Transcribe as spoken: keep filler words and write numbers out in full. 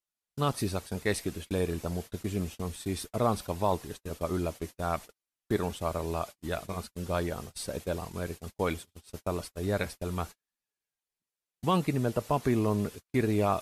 Natsi-Saksan keskitysleiriltä, mutta kysymys on siis Ranskan valtiosta, joka ylläpitää Pirunsaarella ja Ranskan Guyanassa, Etelä-Amerikan koillisosassa tällaista järjestelmää. Vanki nimeltä Papillon kirja